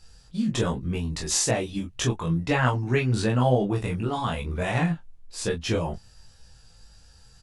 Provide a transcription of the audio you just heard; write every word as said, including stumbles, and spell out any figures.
You don't mean to say you took 'em down, rings and all, with him lying there?" said Joe.